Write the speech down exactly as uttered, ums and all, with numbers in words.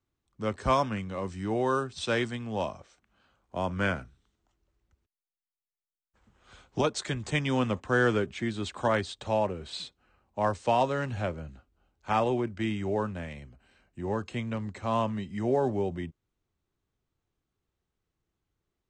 the coming of your saving love. Amen. Let's continue in the prayer that Jesus Christ taught us. Our Father in heaven, hallowed be your name. Your kingdom come, your will be done.